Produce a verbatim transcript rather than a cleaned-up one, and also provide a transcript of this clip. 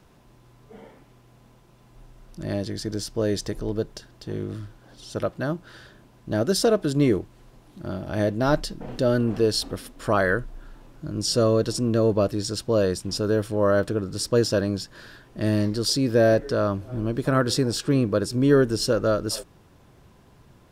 As you can see, the displays take a little bit to set up now. Now this setup is new. Uh, I had not done this prior, and so it doesn't know about these displays, and so therefore I have to go to the display settings, and you'll see that um, it might be kind of hard to see on the screen, but it's mirrored this uh, the, this